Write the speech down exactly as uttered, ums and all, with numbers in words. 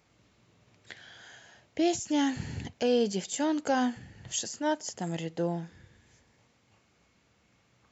песня эй девчонка в шестнадцатом ряду